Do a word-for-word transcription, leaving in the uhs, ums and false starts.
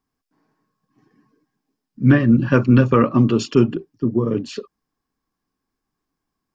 Men have never understood the words.